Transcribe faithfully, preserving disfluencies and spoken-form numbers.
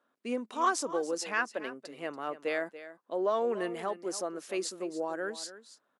The impossible was happening to him out there, alone and helpless on the face of the waters.